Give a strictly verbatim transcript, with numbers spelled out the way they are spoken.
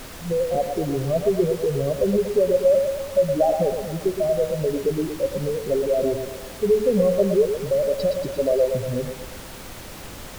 आपके यहाँ पे जो है तो यहाँ पर यूज किया जाता है और ब्लैक हेड जिसे कहा जाता है मेडिकली अपने ललवारी। तो दोस्तों वहाँ पर ये बहुत अच्छा इस्तेमाल होता है।